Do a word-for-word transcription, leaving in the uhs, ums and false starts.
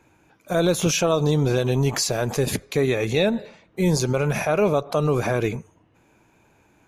Ala s ucraḍ n yimdanen i yesɛan tafekka yeɛyan i nezmer ad nḥareb aṭṭan n ubeḥri.